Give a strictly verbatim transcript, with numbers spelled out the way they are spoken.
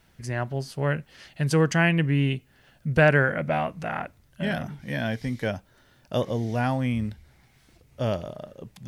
examples for it. And so we're trying to be better about that. Yeah. Um, yeah. I think uh, allowing uh,